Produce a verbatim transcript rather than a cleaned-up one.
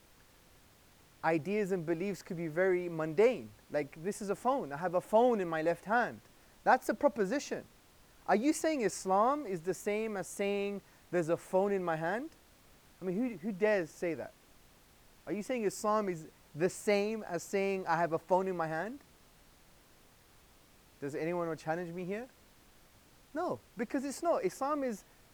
ideas and beliefs could be very mundane. Like, this is a phone. I have a phone in my left hand. That's a proposition. Are you saying Islam is the same as saying there's a phone in my hand? I mean, who, who dares say that? Are you saying Islam is the same as saying I have a phone in my hand? Does anyone want to challenge me here? No, because it's not. Islam is